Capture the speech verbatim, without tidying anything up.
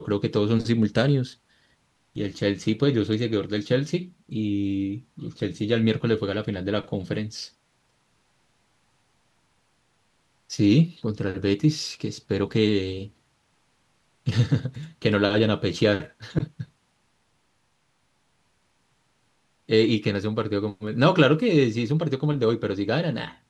creo que todos son simultáneos. Y el Chelsea, pues yo soy seguidor del Chelsea y el Chelsea ya el miércoles juega la final de la Conference. Sí, contra el Betis, que espero que, que no la vayan a pechear. Eh, y que no sea un partido como... No, claro que sí es un partido como el de hoy, pero si ganan, nah.